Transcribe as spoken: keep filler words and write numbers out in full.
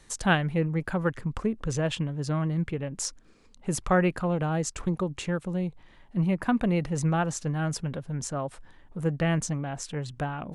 This time he had recovered complete possession of his own impudence. His party-colored eyes twinkled cheerfully, and he accompanied his modest announcement of himself with a dancing master's bow.